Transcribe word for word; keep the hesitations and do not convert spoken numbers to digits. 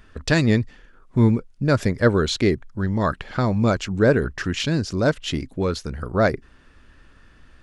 D'Artagnan, whom nothing ever escaped, remarked how much redder Truchen's left cheek was than her right.